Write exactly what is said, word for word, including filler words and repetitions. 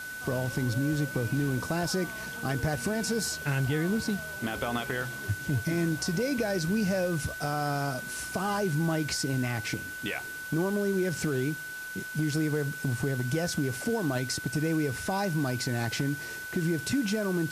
For all things music, both new and classic, I'm Pat Francis. I'm Gary Lucy. Matt Belknap here. And today, guys, we have uh, five mics in action. Yeah. Normally we have three. Usually if we have, if we have a guest, we have four mics. But today we have five mics in action because we have two gentlemen